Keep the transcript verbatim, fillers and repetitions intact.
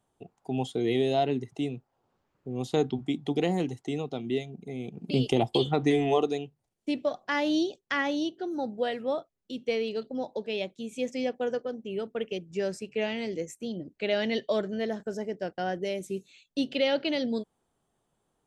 como se debe dar el destino. No sé, ¿tú, tú crees en el destino también, en, sí, en que las cosas sí. tienen un orden? Tipo, ahí, ahí como vuelvo y te digo como, ok, aquí sí estoy de acuerdo contigo porque yo sí creo en el destino, creo en el orden de las cosas que tú acabas de decir y creo que en el mundo